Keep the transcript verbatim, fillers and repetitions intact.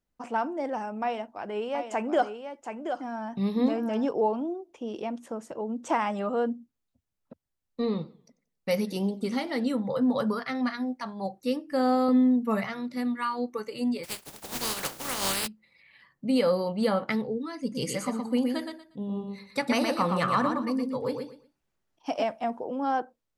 ngọt lắm nên là may là quả đấy may tránh được đấy tránh được à, uh-huh. nếu, nếu như uống thì em thường sẽ uống trà nhiều hơn. Ừ. Vậy thì chị chị thấy là ví dụ mỗi mỗi bữa ăn mà ăn tầm một chén cơm rồi ăn thêm rau protein vậy thì cũng, cũng vừa đủ rồi. Ví dụ bây giờ ăn uống á, thì chị, chị sẽ không khuyến khích. Ừ. Chắc bé còn nhỏ đúng không? Mấy tuổi? Em em cũng